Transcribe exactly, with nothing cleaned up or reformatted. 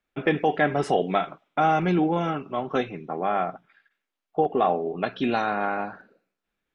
มันเป็นโปรแกรมผสมอ่ะอ่าไม่รู้ว่าน้องเคยเห็นแต่ว่าพวกเรานักกีฬา